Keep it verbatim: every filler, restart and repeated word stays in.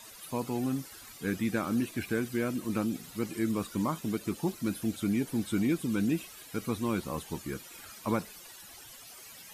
Anforderungen, äh, die da an mich gestellt werden, und dann wird eben was gemacht und wird geguckt, wenn es funktioniert, funktioniert es, und wenn nicht, wird was Neues ausprobiert. Aber